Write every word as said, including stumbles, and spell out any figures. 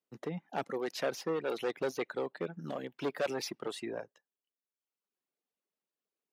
Aprovecharse de las reglas de Crocker no implica reciprocidad.